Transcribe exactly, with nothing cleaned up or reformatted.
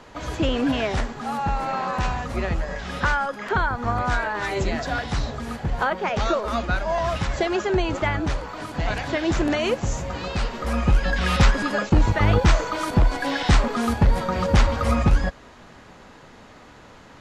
Team here. Uh, we don't know. Oh, come on. Yeah. Okay, cool. Show me some moves then. Show me some moves. Have you got some space?